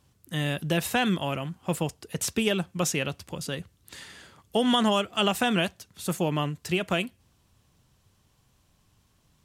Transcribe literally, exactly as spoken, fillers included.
eh, där fem av dem har fått ett spel baserat på sig. Om man har alla fem rätt så får man tre poäng.